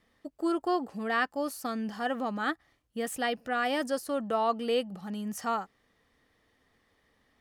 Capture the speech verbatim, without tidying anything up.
कुकुरको घुँडाको सन्दर्भमा यसलाई प्रायजसो 'डगलेग' भनिन्छ।